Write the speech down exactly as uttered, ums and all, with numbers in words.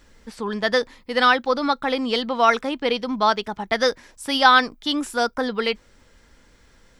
சூழ்ந்தது. இதனால் பொதுமக்களின் இயல்பு வாழ்க்கை பெரிதும் பாதிக்கப்பட்டது. சியான், கிங்ஸ் சர்க்கிள் உள்ளிட்ட